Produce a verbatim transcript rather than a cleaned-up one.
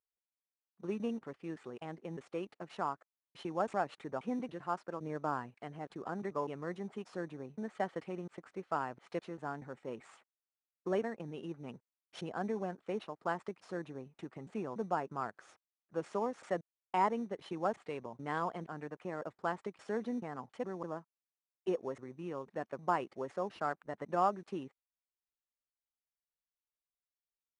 Bleeding profusely and in a state of shock, she was rushed to the Hindija hospital nearby and had to undergo emergency surgery necessitating sixty-five stitches on her face. Later in the evening, she underwent facial plastic surgery to conceal the bite marks, the source said, adding that she was stable now and under the care of plastic surgeon Anil Tibrewala. It was revealed that the bite was so sharp that the dog's teeth